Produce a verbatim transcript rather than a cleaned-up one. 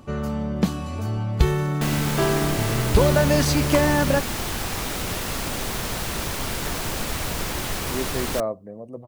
Toda vez que quebra ये सही कहा आपने, मतलब